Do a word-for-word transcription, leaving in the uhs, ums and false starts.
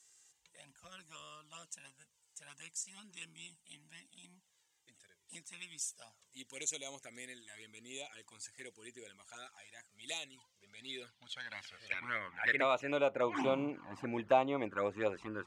encarga la tra- traducción de mi inve- in- entrevista. entrevista. Y por eso le damos también la bienvenida al consejero político de la Embajada, Airaj Milani. Bienvenido. Muchas gracias. Bueno, aquí estaba haciendo la traducción en simultáneo mientras vos ibas haciendo